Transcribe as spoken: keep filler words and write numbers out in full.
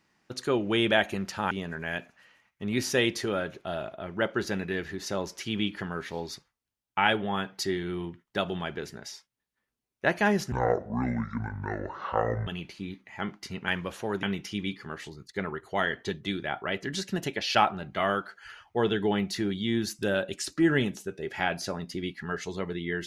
let's go way back in time, the internet, and you say to a, a, a representative who sells T V commercials, I want to double my business. That guy is not really going to know how many t- how, t- I mean, before the, how many T V commercials it's going to require to do that, right? They're just going to take a shot in the dark, or they're going to use the experience that they've had selling T V commercials over the years